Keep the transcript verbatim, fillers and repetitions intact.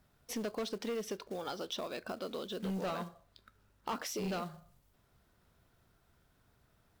Mislim da košta trideset kuna za čovjeka da dođe do gore. Da. Aksi. Da.